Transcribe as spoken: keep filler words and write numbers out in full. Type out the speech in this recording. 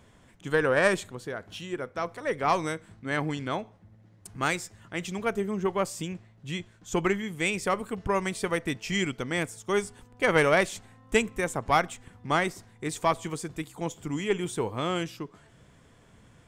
de Velho Oeste, que você atira e tal, que é legal, né? Não é ruim, não. Mas a gente nunca teve um jogo assim de sobrevivência. Óbvio que provavelmente você vai ter tiro também, essas coisas, porque é Velho Oeste, tem que ter essa parte. Mas esse fato de você ter que construir ali o seu rancho,